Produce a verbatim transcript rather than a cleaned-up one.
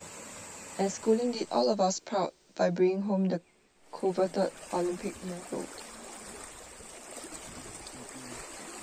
And schooling did all of us proud by bringing home the coveted Olympic gold.